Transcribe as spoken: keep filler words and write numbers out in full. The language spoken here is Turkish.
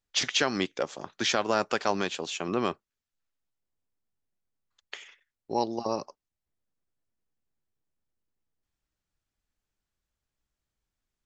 Çıkacağım mı ilk defa? Dışarıda hayatta kalmaya çalışacağım değil mi? Vallahi